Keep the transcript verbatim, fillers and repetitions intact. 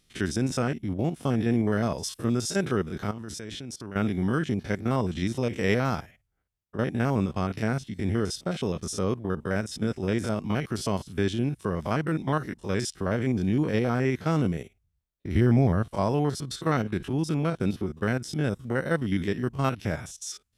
There's insight you won't find anywhere else from the center of the conversation surrounding emerging technologies like A I. Right now on the podcast, you can hear a special episode where Brad Smith lays out Microsoft's vision for a vibrant marketplace driving the new A I economy. To hear more, follow or subscribe to Tools and Weapons with Brad Smith wherever you get your podcasts.